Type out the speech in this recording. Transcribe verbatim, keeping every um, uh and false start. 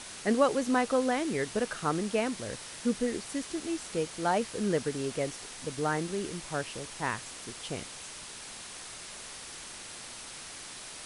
And what was Michael Lanyard but a common gambler who persistently staked life and liberty against the blindly impartial tasks of chance?